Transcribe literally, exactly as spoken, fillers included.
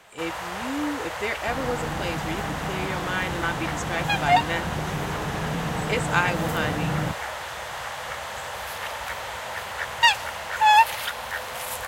If you, if there ever was a place where you can clear your mind and not be distracted by nothing, it's Iowa, honey.